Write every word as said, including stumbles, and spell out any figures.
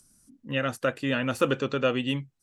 nieraz taký, aj na sebe to teda vidím,